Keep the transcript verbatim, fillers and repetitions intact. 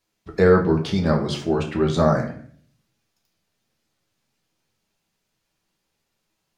Air Burkina was forced to resign.